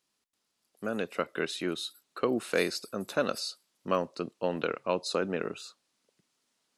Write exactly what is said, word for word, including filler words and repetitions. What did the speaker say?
Many truckers use co-phased antennas mounted on their outside mirrors.